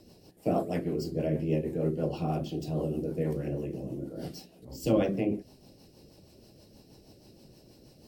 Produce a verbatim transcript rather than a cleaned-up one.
felt like it was a good idea to go to Bill Hodge and tell him that they were an illegal immigrant. So I think